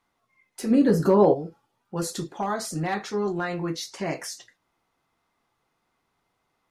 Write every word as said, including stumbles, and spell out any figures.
Tamida's goal was to parse natural language text.